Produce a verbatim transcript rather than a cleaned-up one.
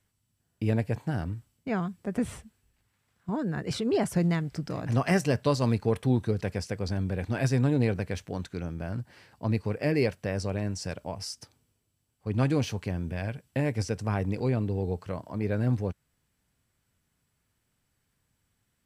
Ilyeneket nem. Ja, tehát ez honnan? És mi az, hogy nem tudod? Na ez lett az, amikor túlköltekeztek az emberek. Na ez egy nagyon érdekes pont különben, amikor elérte ez a rendszer azt, hogy nagyon sok ember elkezdett vágyni olyan dolgokra, amire nem volt